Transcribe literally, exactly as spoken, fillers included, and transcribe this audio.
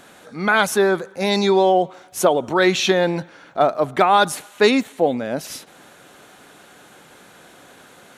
massive annual celebration uh, of God's faithfulness